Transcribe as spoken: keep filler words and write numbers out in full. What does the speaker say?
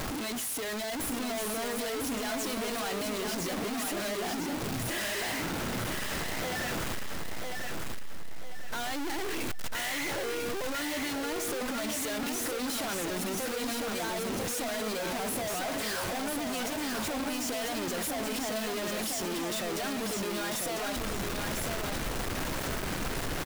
kurmak istiyorum. Yani sizin oğlunuzla yaşayacağım şey benim annem yaşayacak. Öyle. Aynen. Polonya'da üniversite okumak istiyorum. Psikoloji şu anda gözümüzde. Benim bir aylık sonra bir Y K S var. Ona da gireceğim ama çok bir işe yaramayacak. Sadece kendimi görmek için girmiş olacağım. Burada bir üniversite var.